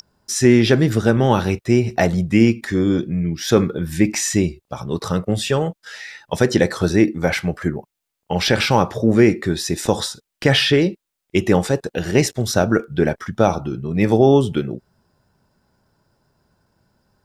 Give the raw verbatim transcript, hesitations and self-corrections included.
s'est jamais vraiment arrêté à l'idée que nous sommes vexés par notre inconscient. En fait, il a creusé vachement plus loin, en cherchant à prouver que ces forces cachées étaient en fait responsables de la plupart de nos névroses, de nos